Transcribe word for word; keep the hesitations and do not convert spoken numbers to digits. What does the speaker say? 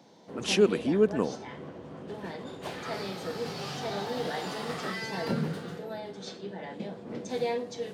But surely he would know.